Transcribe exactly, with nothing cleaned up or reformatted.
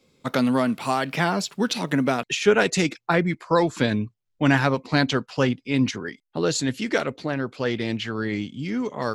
On the Run podcast, we're talking about, should I take ibuprofen when I have a plantar plate injury? Now listen, if you got a plantar plate injury, you are